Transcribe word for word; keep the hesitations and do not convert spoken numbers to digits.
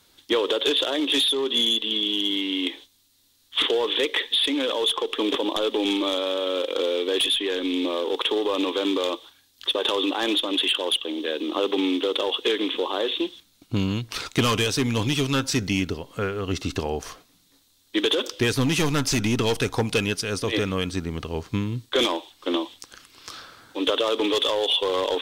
Jo, das ist eigentlich so die, die Vorweg-Single-Auskopplung vom Album, äh, welches wir im äh, Oktober, November zweitausendeinundzwanzig rausbringen werden. Album wird auch irgendwo heißen. Mhm. Genau, der ist eben noch nicht auf einer C D dra- äh, richtig drauf. Wie bitte? Der ist noch nicht auf einer C D drauf, der kommt dann jetzt erst auf nee. der neuen C D mit drauf. Hm? Genau, genau. Und das Album wird auch äh, auf